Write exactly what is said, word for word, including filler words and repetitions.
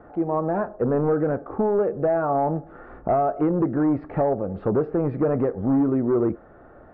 on that, and then we're going to cool it down uh, in degrees Kelvin. So this thing's going to get really, really